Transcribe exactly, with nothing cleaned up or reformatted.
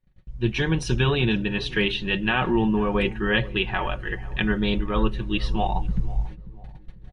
The German civilian administration did not rule Norway directly, however, and remained relatively small.